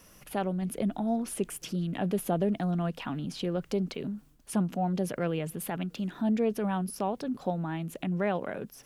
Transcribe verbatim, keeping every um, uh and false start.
settlements in all sixteen of the southern Illinois counties she looked into. Some formed as early as the seventeen hundreds around salt and coal mines and railroads.